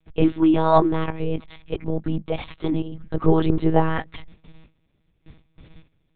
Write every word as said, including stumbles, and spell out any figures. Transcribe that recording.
If we are married, it will be destiny, according to that.